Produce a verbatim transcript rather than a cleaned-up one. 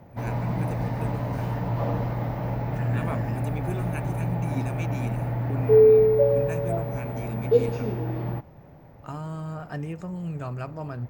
งานมันก็จะมีเพื่อนร่วมงานแล้วแบบมันจะมีเพื่อนร่วมงานที่ทั้งดีและไม่ดีเนี่ยคุณคุณได้เพื่อนร่วมงานดีหรือไม่ดีครับอ่าอันนี้ต้องยอมรับว่ามัน